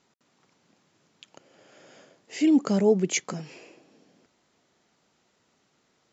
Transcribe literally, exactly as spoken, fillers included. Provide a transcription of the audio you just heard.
фильм коробочка